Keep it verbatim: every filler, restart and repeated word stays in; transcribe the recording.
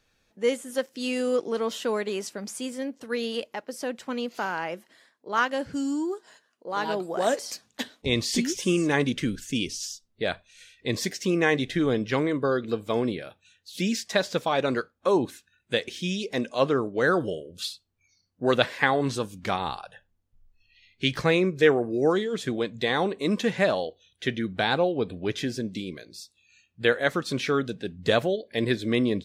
This is a few little shorties from season three, episode twenty-five. Laga who? Laga Lag what? what? In sixteen ninety-two, Thies. Yeah. In sixteen ninety-two in Jungenberg, Livonia, Thies testified under oath that he and other werewolves were the hounds of God. He claimed they were warriors who went down into hell to do battle with witches and demons. Their efforts ensured that the devil and his minions